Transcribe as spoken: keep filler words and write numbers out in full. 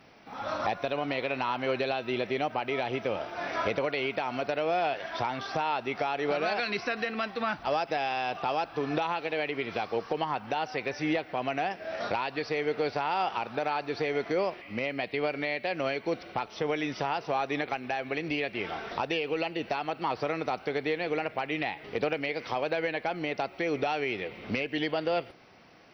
ඇත්තටම මේකට නාම යෝජලා දීලා තියෙනවා පඩි රහිතව. එතකොට ඊට අමතරව සංස්ථා අධිකාරිවල නිස්සද්දෙන් මන්තුමා අවත් තවත් තුන්දාහකට වැඩි පිරිසක් ඔක්කොම හත්දාස් එකසීයක් පමණ රාජ්‍ය සේවකයෝ සහ අර්ධ රාජ්‍ය සේවකයෝ මේ මැතිවරණයට නොයෙකුත් පක්ෂ වලින් සහ ස්වාධීන කණ්ඩායම් වලින් දීලා තියෙනවා. අද ඒගොල්ලන්ට ඉතාමත්ම අසරණ තත්ත්වයක තියෙනවා. ඒගොල්ලන්ට පඩි නැහැ. එතකොට මේක කවදා වෙනකම් මේ තත්ත්වය උදා වෙයිද? මේ පිළිබඳව